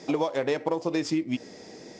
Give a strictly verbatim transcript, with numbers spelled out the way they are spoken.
ആലുവ എടയപ്പുറം സ്വദേശി